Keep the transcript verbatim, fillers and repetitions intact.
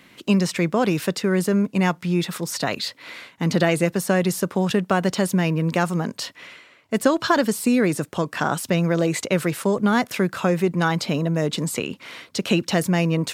industry body for tourism in our beautiful state. And today's episode is supported by the Tasmanian Government. It's all part of a series of podcasts being released every fortnight through COVID nineteen emergency to keep Tasmanian